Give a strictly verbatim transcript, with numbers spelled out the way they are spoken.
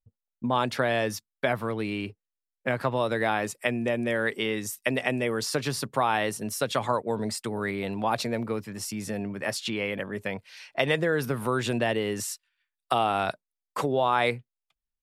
Montrez, Beverly, and a couple other guys. And then there is, and, and they were such a surprise and such a heartwarming story, and watching them go through the season with S G A and everything. And then there is the version that is uh, Kawhi,